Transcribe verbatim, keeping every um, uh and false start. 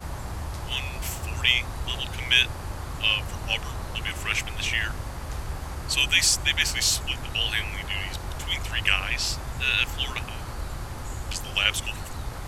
one forty level commit uh, for Auburn. He'll be a freshman this year. So they they basically split the ball handling duties between three guys uh, at Florida, which is the lab school